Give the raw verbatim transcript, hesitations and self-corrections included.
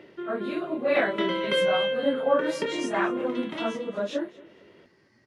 Are you aware, Lady Isabel, that an order such as that would only puzzle the butcher?